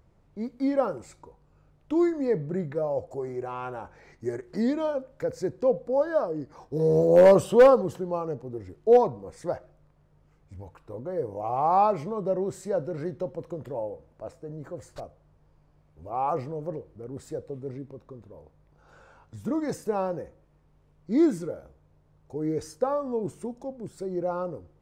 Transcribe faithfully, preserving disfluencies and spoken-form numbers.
i iransko. Tu im je briga oko Irana, jer Iran, kad se to pojavi, o, sve muslimane podrži. Odmah, sve. Zbog toga je važno da Rusija drži to pod kontrolom. Pa ste njihov stav. Važno vrlo da Rusija to drži pod kontrolom. S druge strane, Izrael, koji je stalno u sukobu sa Iranom,